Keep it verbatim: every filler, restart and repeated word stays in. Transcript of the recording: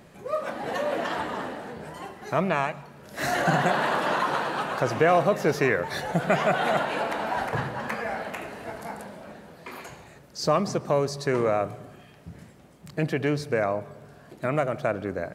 I'm not. Because bell hooks is here. So I'm supposed to uh, introduce Bell, and I'm not going to try to do that.